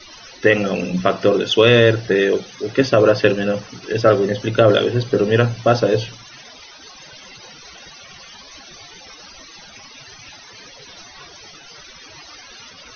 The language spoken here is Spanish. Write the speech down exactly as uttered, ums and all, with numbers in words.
tenga un factor de suerte, o, o qué sabrá hacerme, ¿no? Es algo inexplicable a veces, pero mira, pasa eso.